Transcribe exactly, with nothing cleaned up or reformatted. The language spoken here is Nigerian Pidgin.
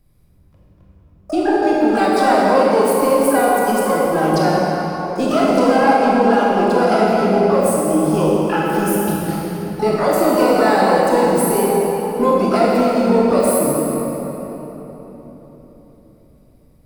Igbo pipo na tribe wey dey stay south-east of Naija. E get general Igbo language wey every Igbo person dey hear and fit speak. Dem also get dialect wey be say no be every Igbo person